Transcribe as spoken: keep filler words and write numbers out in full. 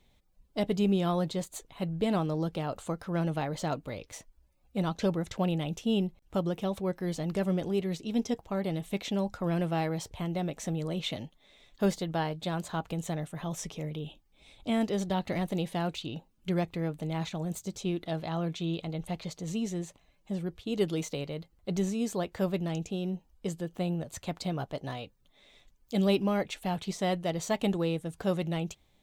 Epidemiologists had been on the lookout for coronavirus outbreaks. In October of twenty nineteen, public health workers and government leaders even took part in a fictional coronavirus pandemic simulation, hosted by Johns Hopkins Center for Health Security. And as Doctor Anthony Fauci, director of the National Institute of Allergy and Infectious Diseases, has repeatedly stated, a disease like COVID nineteen is the thing that's kept him up at night. In late March, Fauci said that a second wave of COVID nineteen